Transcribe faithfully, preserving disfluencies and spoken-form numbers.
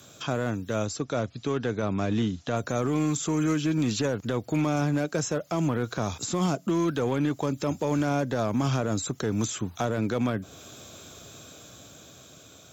haran da suka fito daga Mali, dakarun sojojin Nijar da kuma na ƙasar Amurka sun haɗu da wani kwanton ɓauna da maharan suka yi musu a rangamar.